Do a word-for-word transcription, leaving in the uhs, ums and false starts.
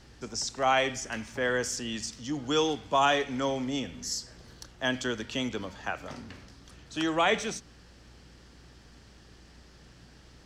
to the scribes and Pharisees, you will by no means enter the kingdom of heaven. So your righteous